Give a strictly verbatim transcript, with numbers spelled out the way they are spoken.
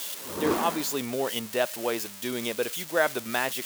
There are obviously more in-depth ways of doing it, but if you grab the magic